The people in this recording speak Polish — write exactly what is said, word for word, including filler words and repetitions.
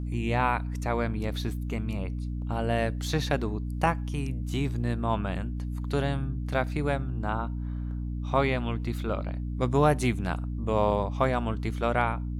Ja chciałem je wszystkie mieć, ale przyszedł taki dziwny moment, w którym trafiłem na Hoję multiflorę. Bo była dziwna, bo Hoja multiflora